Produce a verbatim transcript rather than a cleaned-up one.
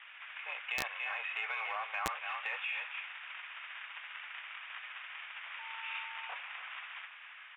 Again, nice even, well balanced stitch.